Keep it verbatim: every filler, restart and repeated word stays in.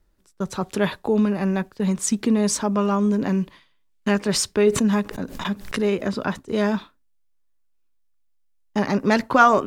dat gaat terugkomen en dat ik terug in het ziekenhuis ga belanden en dat er spuiten ga, ga krijgen en zo echt, ja. En, en ik merk wel,